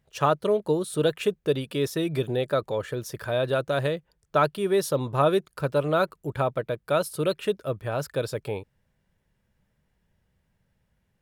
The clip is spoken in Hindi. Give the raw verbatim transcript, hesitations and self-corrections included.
छात्रों को सुरक्षित तरीके से गिरने का कौशल सिखाया जाता है ताकि वे संभावित खतरनाक उठा पटक का सुरक्षित अभ्यास कर सकें।